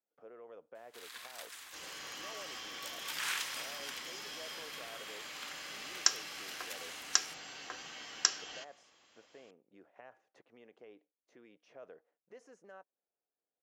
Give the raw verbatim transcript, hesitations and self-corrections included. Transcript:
put it over the back of the couch. You don't want to do that. Uh, take the network out of it, communicate to each other. But that's the thing. You have to communicate to each other. This is not